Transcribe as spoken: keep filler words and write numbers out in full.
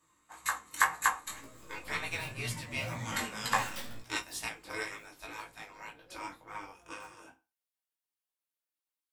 I'm kind of getting used to being alone, though. At the same time, that's another thing I wanted to talk about. Uh,